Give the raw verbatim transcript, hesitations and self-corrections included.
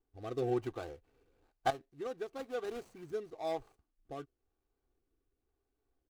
हमारा तो हो चुका है. And you know, just like you have various seasons of